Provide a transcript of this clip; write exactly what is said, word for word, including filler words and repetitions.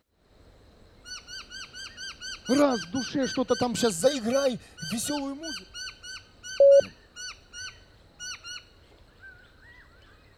Раз в душе что-то там сейчас заиграй, веселую музыку.